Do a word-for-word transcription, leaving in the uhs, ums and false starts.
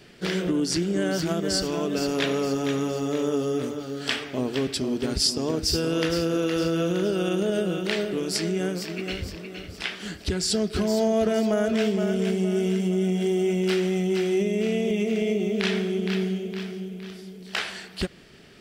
روزی هر ساله آقا تو دستاته، روزی کسا کار منی